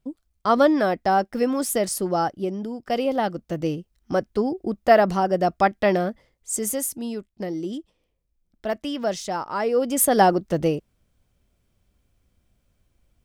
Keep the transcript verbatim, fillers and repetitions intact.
ಅವನ್ನಾಟ ಕ್ವಿಮುಸ್ಸೆರ್ಸುವಾ ಎಂದೂ ಕರೆಯಲಾಗುತ್ತದೆ ಮತ್ತು ಉತ್ತರ ಭಾಗದ ಪಟ್ಟಣ ಸಿಸಿಸ್ಮಿಯುಟ್ನಲ್ಲಿ ಪ್ರತಿ ವರ್ಷ ಆಯೋಜಿಸಲಾಗುತ್ತದೆ